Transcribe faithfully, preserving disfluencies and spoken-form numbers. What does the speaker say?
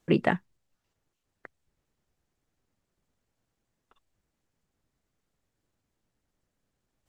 ahorita.